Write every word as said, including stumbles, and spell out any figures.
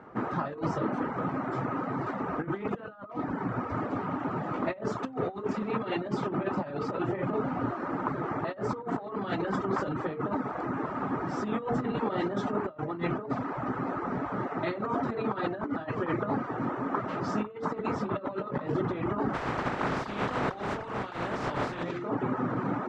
thiosulfate. Repeat करा रहा हूँ, S two O three minus two पे thiosulphate, S O four minus two sulphate, सी O three minus two carbonate, N O three minus nitrate, C H three C double O agitate, सी two O four minus substrate,